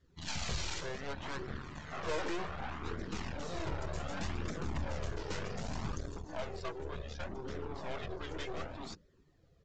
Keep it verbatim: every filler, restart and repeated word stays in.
Radio check. Cody. On subposition. Solid will be good to